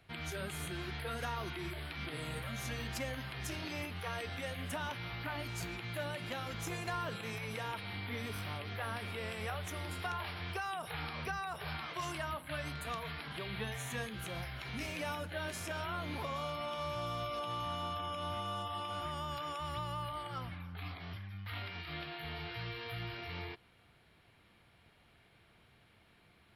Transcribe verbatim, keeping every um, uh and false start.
这四个道理，别让时间轻易改变它。还记得要去哪里呀？雨好大也要出发 ，Go Go， 不要回头，永远选择你要的生活。